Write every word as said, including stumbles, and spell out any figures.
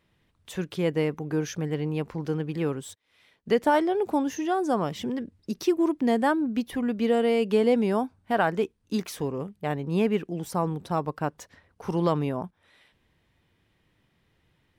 Türkiye'de bu görüşmelerin yapıldığını biliyoruz. Detaylarını konuşacağız ama şimdi iki grup neden bir türlü bir araya gelemiyor? Herhalde ilk soru. Yani niye bir ulusal mutabakat kurulamıyor?